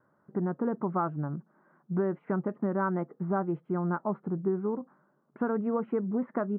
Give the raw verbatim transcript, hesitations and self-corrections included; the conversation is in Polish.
na tyle poważnym, by w świąteczny ranek zawieźć ją na ostry dyżur, przerodziło się błyskawicznie